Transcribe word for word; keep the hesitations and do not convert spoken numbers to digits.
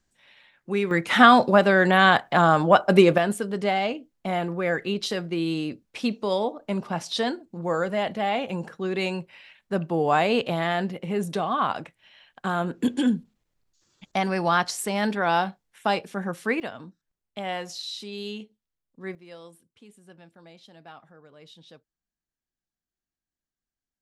We recount whether or not um, what the events of the day and where each of the people in question were that day, including the boy and his dog. Um, and we watch Sandra fight for her freedom as she reveals pieces of information about her relationship